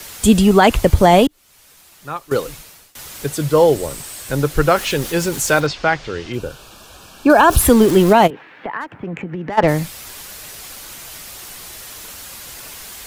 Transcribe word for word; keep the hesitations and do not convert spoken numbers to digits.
Did you like the play? Not really. It's a dull one, and the production isn't satisfactory either. You're absolutely right. The acting could be better.